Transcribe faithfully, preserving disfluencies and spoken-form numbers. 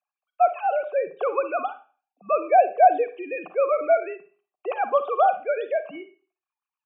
अठार सय चौवन्नमा बंगालका लेफ्टिनेन्ट गभर्नरले त्यहाँ बसोबास गरेका थिए।